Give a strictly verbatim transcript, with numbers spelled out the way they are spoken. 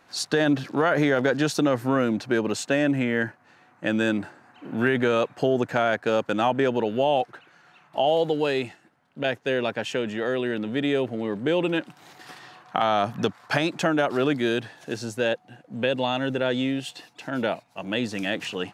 stand right here. I've got just enough room to be able to stand here and then rig up, pull the kayak up, and I'll be able to walk all the way back there like I showed you earlier in the video when we were building it. Uh, the paint turned out really good. This is that bed liner that I used. Turned out amazing, actually.